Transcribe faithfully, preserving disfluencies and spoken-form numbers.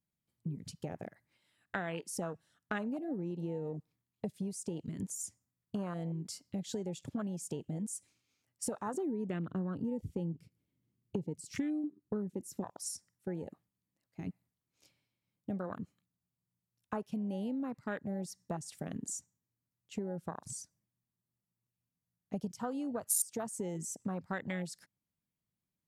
and you're together. All right. So I'm going to read you a few statements, and actually there's twenty statements. So as I read them, I want you to think if it's true or if it's false for you. Okay. Number one, I can name my partner's best friends. True or false? I can tell you what stresses my partner's.